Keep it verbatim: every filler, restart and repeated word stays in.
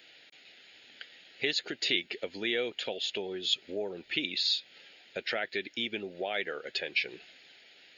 His critique of Leo Tolstoy's War and Peace attracted even wider attention.